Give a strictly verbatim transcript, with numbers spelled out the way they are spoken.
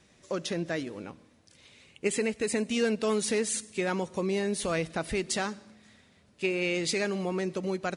ochenta y uno. Es en este sentido, entonces, que damos comienzo a esta fecha, que llega en un momento muy particular.